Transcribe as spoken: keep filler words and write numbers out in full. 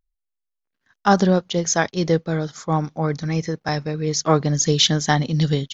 Other objects are either borrowed from or donated by various organizations and individuals.